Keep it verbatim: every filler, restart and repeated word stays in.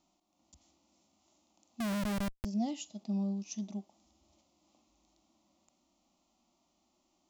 ты знаешь что ты мой лучший друг